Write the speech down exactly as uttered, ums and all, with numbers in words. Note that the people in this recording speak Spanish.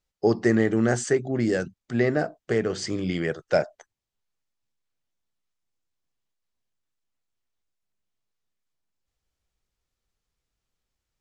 o tener una seguridad plena pero sin libertad.